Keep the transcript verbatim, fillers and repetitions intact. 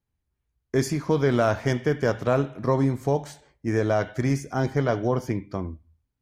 Es hijo del agente teatral Robin Fox y de la actriz Angela Worthington.